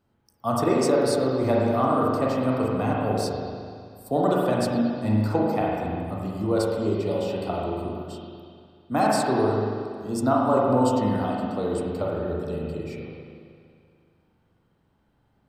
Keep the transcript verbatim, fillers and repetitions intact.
On today's episode, we had the honor of catching up with Matt Olson, former defenseman and co-captain of the U S P H L Chicago Cougars. Matt's story is not like most junior hockey players we cover here at the Dan K Show.